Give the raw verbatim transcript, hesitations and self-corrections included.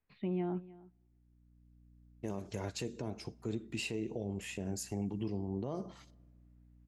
ya. Ya gerçekten çok garip bir şey olmuş yani senin bu durumunda.